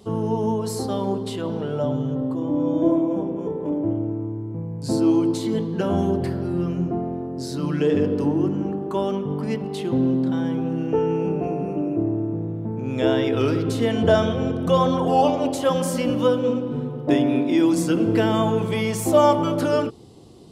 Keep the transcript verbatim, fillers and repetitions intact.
u sâu trong lòng con, dù chết đau thương, dù lệ tuôn con quyết trung thành. Ngài ơi trên đắng con uống trong xin vâng, tình yêu dâng cao vì xót thương.